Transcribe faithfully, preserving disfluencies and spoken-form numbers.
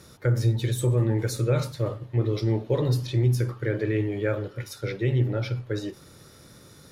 Как заинтересованные государства мы должны упорно стремиться к преодолению явных расхождений в наших позициях.